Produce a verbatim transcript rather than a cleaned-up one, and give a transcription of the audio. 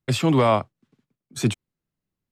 doit... C'est